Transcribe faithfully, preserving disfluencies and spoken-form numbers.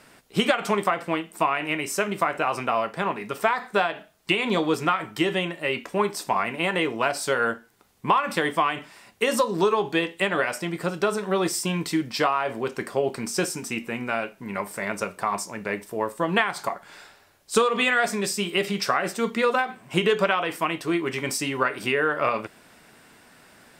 He got a twenty-five point fine and a seventy-five thousand dollar penalty. The fact that Daniel was not given a points fine and a lesser monetary fine is a little bit interesting because it doesn't really seem to jive with the whole consistency thing that, you know, fans have constantly begged for from NASCAR. So it'll be interesting to see if he tries to appeal that. He did put out a funny tweet, which you can see right here, of